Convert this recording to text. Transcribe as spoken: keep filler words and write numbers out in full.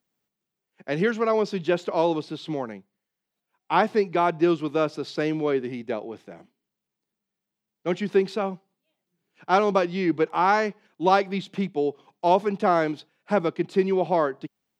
And here's what I want to suggest to all of us this morning. I think God deals with us the same way that He dealt with them. Don't you think so? I don't know about you, but I, like these people, oftentimes have a continual heart to